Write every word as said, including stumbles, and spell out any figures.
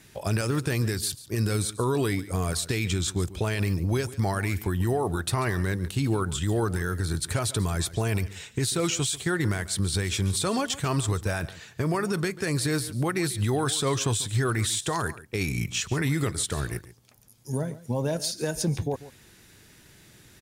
Another thing that's in those early uh, stages with planning with Marty for your retirement, and keywords your there because it's customized planning, is Social Security maximization. So much comes with that. And one of the big things is, what is your Social Security start age? When are you going to start it? Right. Well, that's that's important.